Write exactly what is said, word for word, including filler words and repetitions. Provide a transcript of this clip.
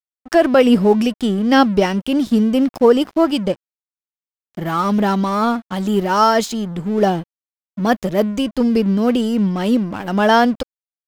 Banker ಬಳಿ ಹೋಗ್ಲಿಕ್ಕಿ ನಾ ಬ್ಯಾಂಕಿನ್ ಹಿಂದಿನ್ ಖೋಲಿಗ್ ಹೋಗಿದ್ದೆ, ರಾಮ್ರಾಮಾ ಅಲ್ಲಿ ರಾಶಿ ಧೂಳ ಮತ್ ರದ್ದಿ ತುಂಬಿದ್ ನೋಡಿ ಮೈ ಮಳಮಳ ಅಂತು.